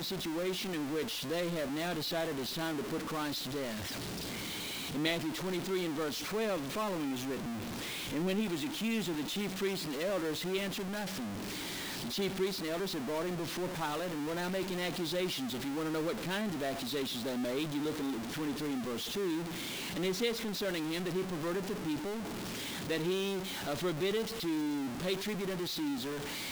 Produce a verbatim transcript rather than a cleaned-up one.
situation in which they have now decided it's time to put Christ to death. In Matthew twenty-three and verse twelve, the following is written, "And when he was accused of the chief priests and elders, he answered nothing." The chief priests and elders had brought him before Pilate and were now making accusations. If you want to know what kinds of accusations they made, you look at twenty-three and verse two. And it says concerning him that he perverted the people, that he uh, forbiddeth to pay tribute unto Caesar,